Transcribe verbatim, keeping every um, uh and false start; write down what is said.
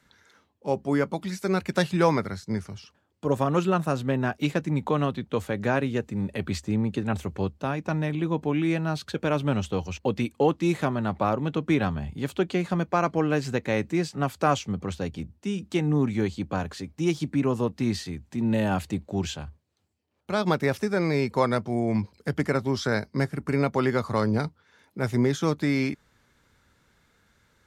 όπου η απόκλιση ήταν αρκετά χιλιόμετρα συνήθως. Προφανώς λανθασμένα είχα την εικόνα ότι το φεγγάρι για την επιστήμη και την ανθρωπότητα ήταν λίγο πολύ ένας ξεπερασμένος στόχος. Ότι ό,τι είχαμε να πάρουμε το πήραμε. Γι' αυτό και είχαμε πάρα πολλές δεκαετίες να φτάσουμε προς τα εκεί. Τι καινούριο έχει υπάρξει, τι έχει πυροδοτήσει τη νέα αυτή κούρσα? Πράγματι, αυτή ήταν η εικόνα που επικρατούσε μέχρι πριν από λίγα χρόνια. Να θυμίσω ότι